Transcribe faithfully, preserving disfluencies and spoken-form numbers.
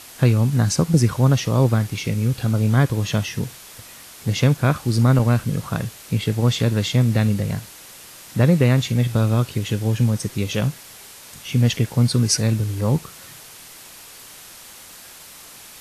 היום נעסוק בזיכרון השואה ובאנטישמיות המרימה את ראשה שוב. לשם כך הוזמן אורח מיוחד, יושב ראש יד ושם דני דיין. דני דיין שימש בעבר כיושב ראש מועצת יש"ע, שימש כקונסול ישראל בניו יורק,